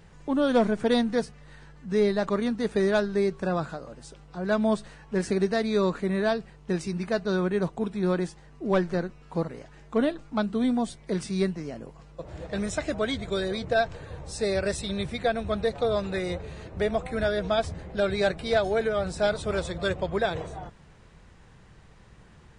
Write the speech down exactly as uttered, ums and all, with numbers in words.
uno de los referentes de la Corriente Federal de Trabajadores. Hablamos del secretario general del Sindicato de Obreros Curtidores, Walter Correa. Con él mantuvimos el siguiente diálogo. El mensaje político de Evita se resignifica en un contexto donde vemos que una vez más la oligarquía vuelve a avanzar sobre los sectores populares.